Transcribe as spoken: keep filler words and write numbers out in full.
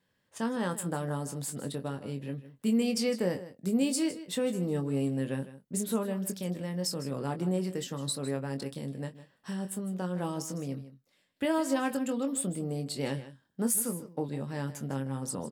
Sen hayatından razı mısın acaba Evrim? Dinleyiciye de, dinleyici şöyle dinliyor bu yayınları. Bizim sorularımızı kendilerine soruyorlar. Dinleyici de şu an soruyor bence kendine. Hayatımdan razı mıyım? Biraz yardımcı olur musun dinleyiciye? Nasıl oluyor hayatından razı olmak?